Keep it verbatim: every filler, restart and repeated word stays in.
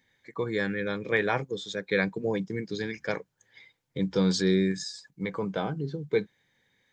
que cogían eran re largos, o sea, que eran como veinte minutos en el carro. Entonces, me contaban eso, pues